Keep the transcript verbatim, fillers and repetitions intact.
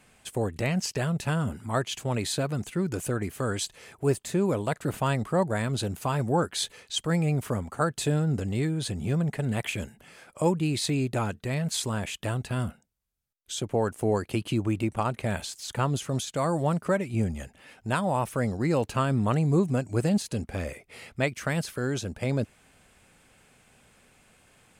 For Dance Downtown, March twenty-seventh through the thirty-first, with two electrifying programs and five works, springing from cartoon, the news, and human connection. O D C dot dance slash downtown. Support for K Q E D podcasts comes from Star One Credit Union, now offering real-time money movement with Instant Pay. Make transfers and payment